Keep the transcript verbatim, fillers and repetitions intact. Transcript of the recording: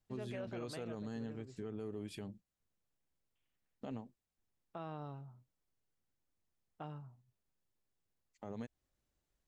Eso quedó Posición quedó Salomé en el Salomé en Festival de el Eurovisión. Festival de Eurovisión. Ganó. Ah, ah. Salomé.